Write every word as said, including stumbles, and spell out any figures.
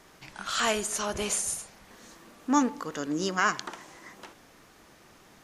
はい、そうです。モンゴルには